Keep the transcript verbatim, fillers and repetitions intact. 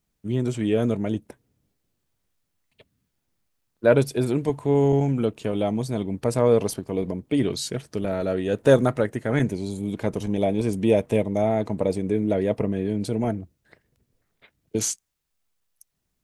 viviendo su vida normalita. Claro, es, es un poco lo que hablamos en algún pasado de respecto a los vampiros, ¿cierto? La, la vida eterna prácticamente, esos catorce mil años es vida eterna a comparación de la vida promedio de un ser humano.